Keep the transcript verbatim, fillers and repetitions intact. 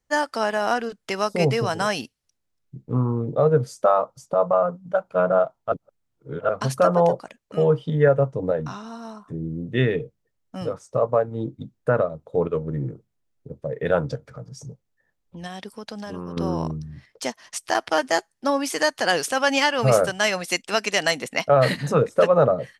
だからあるってわけでそうそうそはない。う。うん、あ、でもスタ、スタバだからある、あ、あ、スタ他のバだから。うん。コーヒー屋だとないっあていう意味で、あ、うん。じゃあスタバに行ったらコールドブリュー、やっぱり選んじゃうって感じですね。なるほど、なうるほど。ん。じゃあ、スタバだのお店だったら、スタバにあるお店はい。とないお店ってわけではないんですね。あ、そうです。スタバなら